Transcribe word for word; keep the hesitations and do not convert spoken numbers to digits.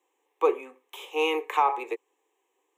but you can copy the